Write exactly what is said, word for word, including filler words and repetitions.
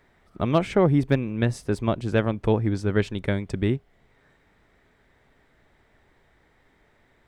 I'm not sure he's been missed as much as everyone thought he was originally going to be.